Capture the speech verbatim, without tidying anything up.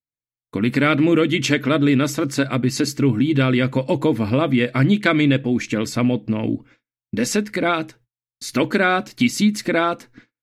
Kolikrát mu rodiče kladli na srdce, aby sestru hlídal jako oko v hlavě a nikam ji nepouštěl samotnou. Desetkrát? Stokrát? Tisíckrát?